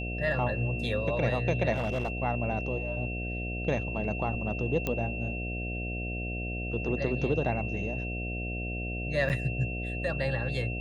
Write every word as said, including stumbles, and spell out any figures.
Thế là Không, định chiều cái cái này không cái cái này không phải là lạc quan mà là tôi ờ, cái này không phải lạc quan mà là tôi biết tôi đang ờ, tôi tôi tôi, đang tôi biết gì tôi đang làm gì á. ghê vậy. Thế ông đang làm cái gì?